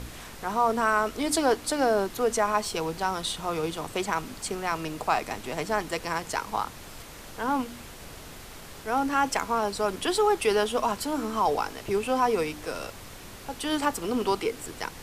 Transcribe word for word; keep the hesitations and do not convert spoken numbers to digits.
然后他因为这个这个作家他写文章的时候有一种非常清亮明快的感觉，很像你在跟他讲话。然后然后他讲话的时候，你就是会觉得说哇，真的很好玩的。比如说他有一个，他就是他怎么那么多点子这样。